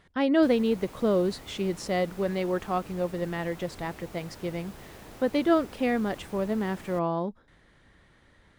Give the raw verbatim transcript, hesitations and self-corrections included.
"I know they need the clothes," she had said when they were talking over the matter just after Thanksgiving, "but they don't care much for them after all."